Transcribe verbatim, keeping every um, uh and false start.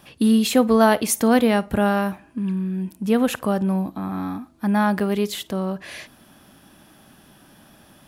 И еще была история про м, девушку одну. Она говорит, что